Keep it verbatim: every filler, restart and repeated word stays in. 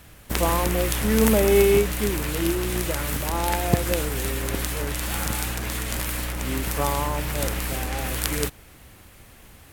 Promise you made to me down by the riverside. You promised that you'd